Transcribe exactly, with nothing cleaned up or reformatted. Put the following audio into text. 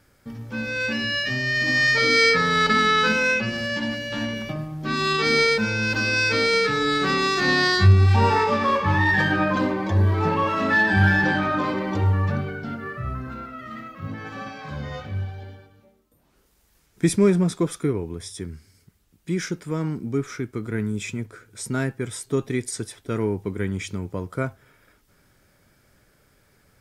Письмо из Московской области. Пишет вам бывший пограничник, снайпер сто тридцать второго пограничного полка